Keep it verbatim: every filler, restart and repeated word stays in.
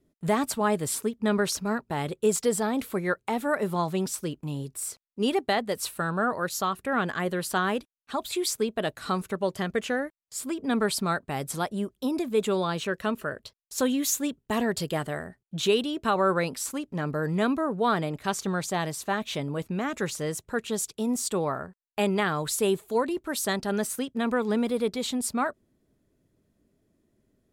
That's why the Sleep Number Smart Bed is designed for your ever-evolving sleep needs. Need a bed that's firmer or softer on either side? Helps you sleep at a comfortable temperature? Sleep Number Smart Beds let you individualize your comfort, so you sleep better together. J D Power ranks Sleep Number number one in customer satisfaction with mattresses purchased in-store. And now, save forty percent on the Sleep Number Limited Edition Smart